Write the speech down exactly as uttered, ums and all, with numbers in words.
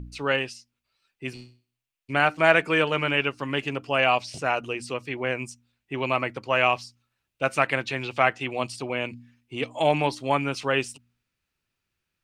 race. He's mathematically eliminated from making the playoffs, sadly. So if he wins, he will not make the playoffs. That's not going to change the fact he wants to win. He almost won this race